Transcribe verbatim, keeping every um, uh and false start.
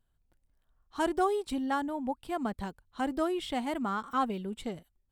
હરદૌઈ જિલ્લાનું મુખ્ય મથક હરદૌઈ શહેરમાં આવેલું છે.